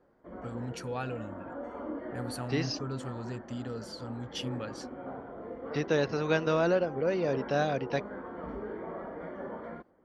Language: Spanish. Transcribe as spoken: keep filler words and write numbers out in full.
Juego mucho Valorant. Me gustan Sí, mucho los juegos de tiros, son muy chimbas. sí, todavía estás jugando Valorant, bro, y ahorita, ahorita